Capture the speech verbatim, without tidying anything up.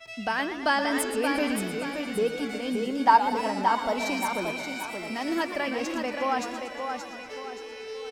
Bank balance ಕೇಳಬೇಡಿ, ಬೇಕಿದ್ರೆ ನಿಮ್ಮ ದಾಖಲೆಗಳನ್ನ ಪರಿಶೀಲಿಸಿಕೊಳ್ಳಿ. ನನ್ನ ಹತ್ರ ಎಷ್ಟು ಬೇಕೋ ಅಷ್ಟು ಬೇಕೋ ಅಷ್ಟು